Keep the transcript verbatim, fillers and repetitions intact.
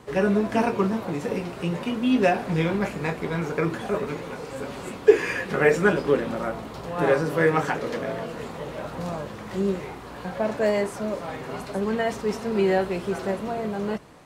Sacaron un carro con una paliza. ¿En, ¿En qué vida me iba a imaginar que iban a sacar un carro con una paliza? Me parece una locura, en verdad. Wow. Pero eso fue más harto que nada. Wow. Y aparte de eso, ¿alguna vez tuviste un video que dijiste, bueno, no es